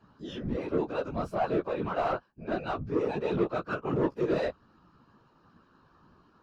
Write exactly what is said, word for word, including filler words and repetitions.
ಈ ಮೇಲೋಕದ ಮಸಾಲೆ ಪರಿಮಳ ನನ್ನ ಬೇರೆ ಲೋಕ ಕರ್ಕೊಂಡು ಹೋಗ್ತಿದೆ.